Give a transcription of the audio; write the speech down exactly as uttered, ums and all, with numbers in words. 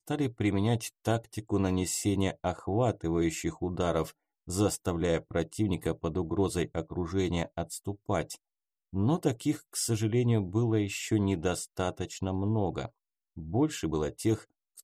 стали применять тактику нанесения охватывающих ударов, заставляя противника под угрозой окружения отступать. Но таких, к сожалению, было еще недостаточно много. Больше было тех,